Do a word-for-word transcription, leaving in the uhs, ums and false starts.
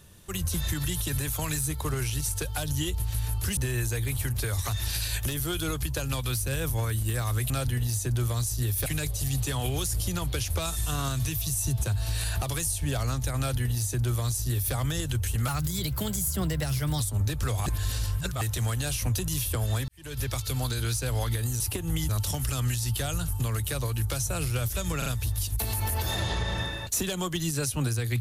Politique publique et défend les écologistes alliés plus des agriculteurs. Les vœux de l'hôpital Nord de Sèvres hier avec l'A du lycée de Vinci et faire une activité en hausse qui n'empêche pas un déficit. À Bressuire, l'internat du lycée de Vinci est fermé depuis mardi. Les conditions d'hébergement sont déplorables. Les témoignages sont édifiants. Et puis le département des Deux-Sèvres organise Kenmi, un tremplin musical dans le cadre du passage de la flamme olympique. Si la mobilisation des agriculteurs